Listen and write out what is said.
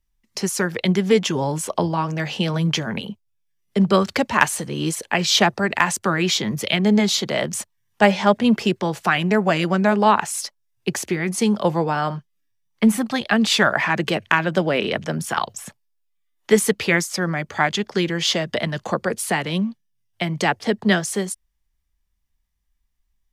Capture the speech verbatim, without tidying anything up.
to serve individuals along their healing journey. In both capacities, I shepherd aspirations and initiatives by helping people find their way when they're lost, experiencing overwhelm, and simply unsure how to get out of the way of themselves. This appears through my project leadership in the corporate setting and depth hypnosis,